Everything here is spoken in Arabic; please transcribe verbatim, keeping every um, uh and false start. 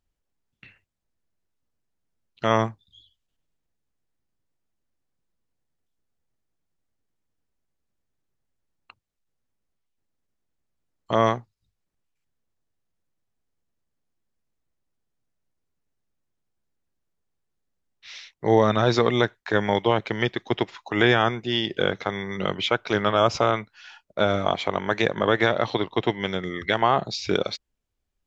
اه. اه. وانا عايز اقول لك موضوع كميه الكتب في الكليه عندي آه، كان بشكل ان انا مثلا آه، عشان لما اجي لما باجي اخد الكتب من الجامعه